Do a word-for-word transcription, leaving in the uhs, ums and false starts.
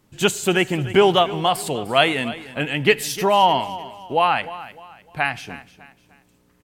just so they can build up muscle, right, and, and, and get strong. Why? Passion.